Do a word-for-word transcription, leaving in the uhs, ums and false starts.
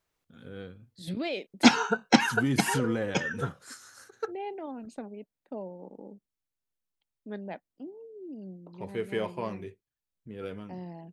เออ สวิต สวิตเซอร์แลนด์ แน่นอนสวิตโถมันแบบ อืม ขอเฟี้ยวๆข้อหนึ่งดิ มีอะไรมั่ง? เออ